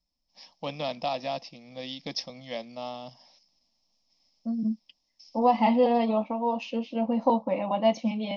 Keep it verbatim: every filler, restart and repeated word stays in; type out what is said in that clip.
温暖大家庭的一个成员呐。嗯，不过还是有时候时时会后悔，我在群里